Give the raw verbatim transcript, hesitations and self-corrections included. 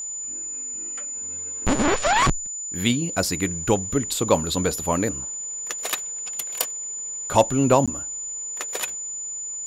Vi er sikkert dobbelt så gamle som bestefaren din. Cappelen Dam.